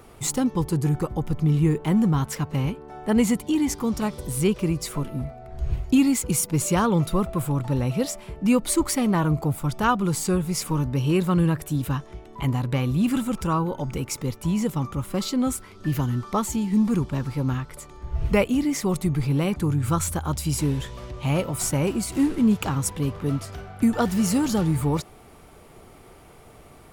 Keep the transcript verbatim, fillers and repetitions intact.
stempel te drukken op het milieu en de maatschappij, dan is het Iris-contract zeker iets voor u. Iris is speciaal ontworpen voor beleggers die op zoek zijn naar een comfortabele service voor het beheer van hun activa en daarbij liever vertrouwen op de expertise van professionals die van hun passie hun beroep hebben gemaakt. Bij Iris wordt u begeleid door uw vaste adviseur. Hij of zij is uw uniek aanspreekpunt. Uw adviseur zal u voorstellen